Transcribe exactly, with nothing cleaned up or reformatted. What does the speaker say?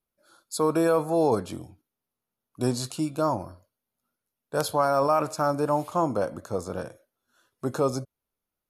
So they avoid you. They just keep going. That's why a lot of times they don't come back because of that. Because